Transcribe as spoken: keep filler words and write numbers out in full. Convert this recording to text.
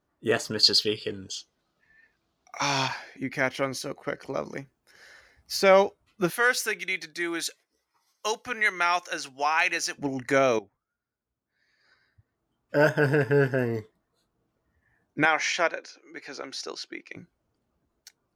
Yes, Mister Speakins. Ah, you catch on so quick. Lovely. So, the first thing you need to do is open your mouth as wide as it will go. Now shut it, because I'm still speaking.